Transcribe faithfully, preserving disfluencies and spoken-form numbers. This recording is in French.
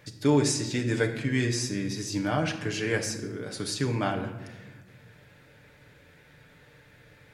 Plutôt essayer d'évacuer ces, ces images que j'ai associées au mal.